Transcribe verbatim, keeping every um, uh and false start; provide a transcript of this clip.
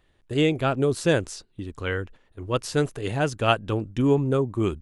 They ain't got no sense, he declared, and what sense they has got don't do 'em no good.